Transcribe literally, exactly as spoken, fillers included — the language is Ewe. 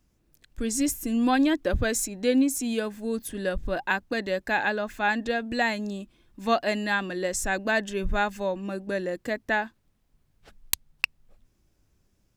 Precision mɔ nye teƒe si Denisi yevuwo tu le ƒe akpe ɖeka alɔfa adre blaenyi vɔ enea me le Sagbadre ʋã vɔ megbe le keta.